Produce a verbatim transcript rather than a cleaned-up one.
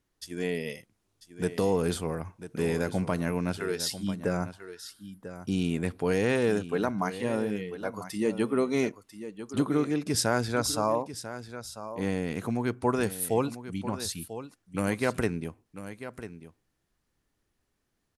así de, de todo eso, ¿verdad? De, de, de acompañar con una cervecita. Y después, y después la magia de después la, la costilla. Yo creo que costilla, yo, creo yo creo que el que sabe hacer asado, que sabe hacer asado eh, es como que por default eh, que vino por así. Default vino no es que aprendió. No es que aprendió.